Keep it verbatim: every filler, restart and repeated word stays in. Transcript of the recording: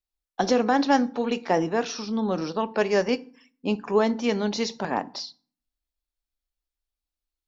Els germans van publicar diversos números del periòdic, incloent-hi anuncis pagats.